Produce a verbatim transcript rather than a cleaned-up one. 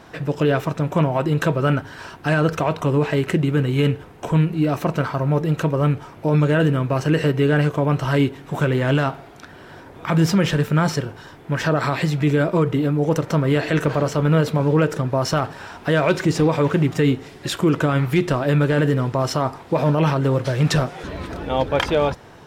boqol iyo afartan kun oo cod in ka badan ayaa dadka codkooda waxay ka dhibanayeen kun iyo afartan xarumood in ka badan oo magaalada Mombasa lixda deegaan ay ka kooban tahay ku kala yaala. Cabdisamed Shariif Naasir musharaxa xisbiga O D M ugu tartamaya xilka barasaminimada ismaamul goboleedka Mombasa ayaa codkiisa waxa uu ka dhibtay iskuulka Mvita ee magaalada Mombasa waxaana la hadlay warbaahinta.